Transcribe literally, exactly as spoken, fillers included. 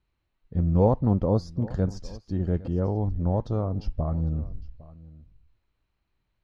Im Norden und Osten grenzt die Região Norte an Spanien.